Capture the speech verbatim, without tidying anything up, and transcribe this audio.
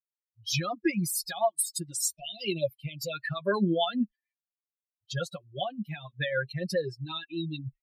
Jumping stomps to the spine of Kenta. Cover one. Just a one count there. Kenta is not even